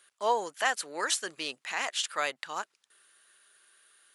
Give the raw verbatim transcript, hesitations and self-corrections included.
Oh, that's worse than being patched, cried Tot.